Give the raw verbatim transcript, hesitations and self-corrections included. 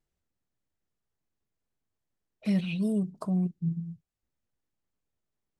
Qué rico.